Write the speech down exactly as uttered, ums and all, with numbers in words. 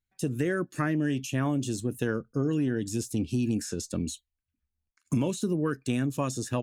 to their primary challenges with their earlier existing heating systems. Most of the work Danfoss has helped